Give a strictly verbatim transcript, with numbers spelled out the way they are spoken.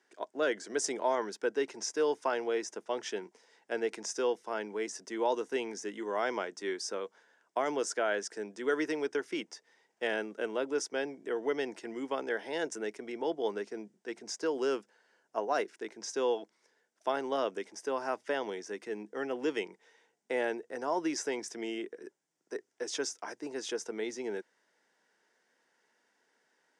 legs or missing arms, but they can still find ways to function, and they can still find ways to do all the things that you or I might do. So armless guys can do everything with their feet, and, and legless men or women can move on their hands, and they can be mobile, and they can they can still live a life. They can still find love. They can still have families. They can earn a living. And and all these things, to me, it's just, I think it's just amazing. And it,